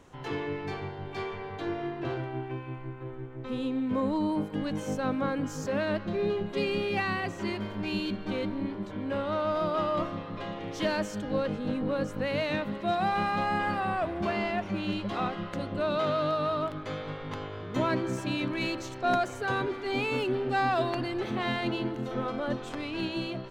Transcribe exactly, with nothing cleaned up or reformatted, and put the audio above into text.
He moved with some uncertainty, as if he didn't know just what he was there for, or where he ought to go. Once he reached for something golden hanging from a tree.